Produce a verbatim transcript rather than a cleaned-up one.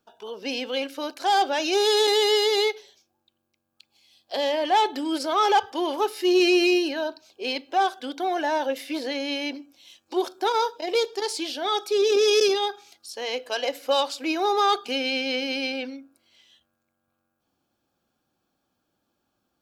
Pour vivre, il faut travailler. Elle a douze ans, la pauvre fille, et partout on l'a refusée. Pourtant, elle était si gentille, c'est que les forces lui ont manqué.